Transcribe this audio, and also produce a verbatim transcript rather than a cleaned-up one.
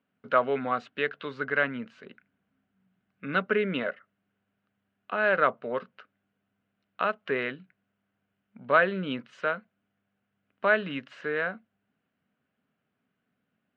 бытовому аспекту за границей. Например, аэропорт, отель, больница, полиция,